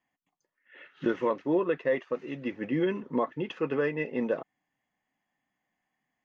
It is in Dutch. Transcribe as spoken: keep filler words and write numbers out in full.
De verantwoordelijkheid van individuen mag niet verdwijnen in de